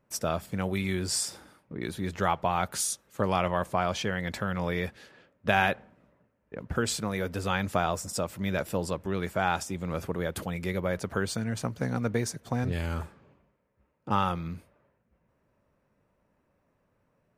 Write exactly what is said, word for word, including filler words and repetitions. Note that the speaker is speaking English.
stuff. You know, we use we use we use Dropbox for a lot of our file sharing internally. That you know, personally, with design files and stuff, for me, that fills up really fast. Even with what do we have, twenty gigabytes a person or something on the basic plan? Yeah. Um.